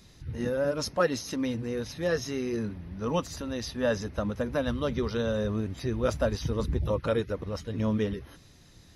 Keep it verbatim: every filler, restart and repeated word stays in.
Распались семейные связи, родственные связи там и так далее. Многие уже вы остались у разбитого корыта, потому что не умели